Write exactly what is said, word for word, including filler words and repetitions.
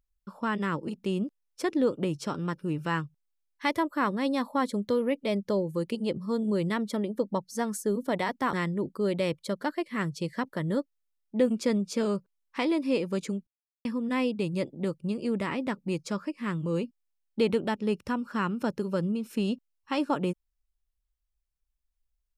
khoa nào uy tín, chất lượng để chọn mặt gửi vàng. Hãy tham khảo ngay nha khoa chúng tôi Rick Dental với kinh nghiệm hơn mười năm trong lĩnh vực bọc răng sứ và đã tạo ngàn nụ cười đẹp cho các khách hàng trên khắp cả nước. Đừng chần chờ, hãy liên hệ với chúng tôi hôm nay để nhận được những ưu đãi đặc biệt cho khách hàng mới. Để được đặt lịch thăm khám và tư vấn miễn phí, hãy gọi đến